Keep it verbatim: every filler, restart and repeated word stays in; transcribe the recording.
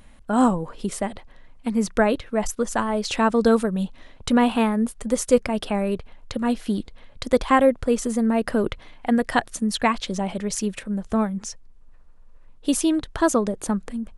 "Oh," he said, and his bright, restless eyes traveled over me, to my hands, to the stick I carried, to my feet, to the tattered places in my coat, and the cuts and scratches I had received from the thorns. He seemed puzzled at something,